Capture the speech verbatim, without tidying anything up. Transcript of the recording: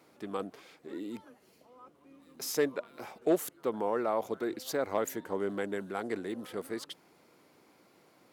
Ich meine, ich sind oft einmal auch, oder sehr häufig habe ich in meinem langen Leben schon festgestellt,